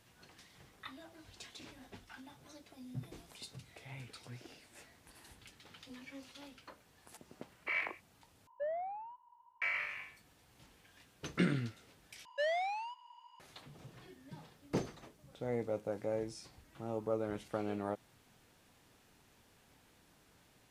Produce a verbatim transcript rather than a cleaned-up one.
I'm not really touching it. I'm not really playing it. I'm just... Okay, leave. I'm not trying to play. Sorry about that, guys. My little brother and his friend interrupted.